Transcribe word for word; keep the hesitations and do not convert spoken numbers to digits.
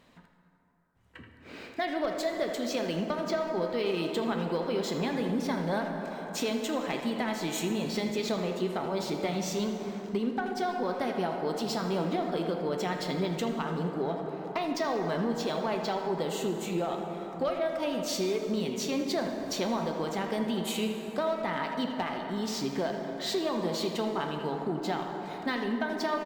那如果真的出现邻邦交国，对中华民国会有什么样的影响呢？前驻海地大使徐勉生接受媒体访问时担心，邻邦交国代表国际上没有任何一个国家承认中华民国。按照我们目前外交部的数据哦，国人可以持免签证前往的国家跟地区高达一百一十个，适用的是中华民国护照。那邻邦交